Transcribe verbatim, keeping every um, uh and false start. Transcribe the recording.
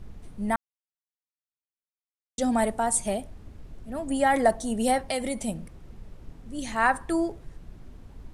ना जो हमारे पास है, you know we are lucky, we have everything, we have to